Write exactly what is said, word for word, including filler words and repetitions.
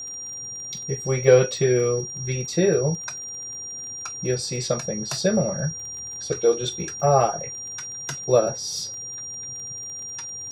If we go to v two, you'll see something similar, except it'll just be I plus